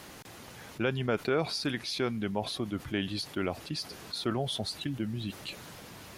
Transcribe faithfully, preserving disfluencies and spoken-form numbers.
L'animateur sélectionne des morceaux de playlist de l'artiste selon son style de musique.